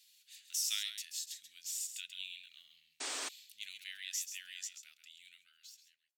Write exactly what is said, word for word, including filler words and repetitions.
a scientist who was studying, um, you know, various theories about the universe and everything.